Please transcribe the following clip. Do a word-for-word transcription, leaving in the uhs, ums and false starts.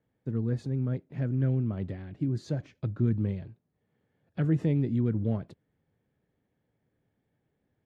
that are listening might have known my dad. He was such a good man. Everything that you would want.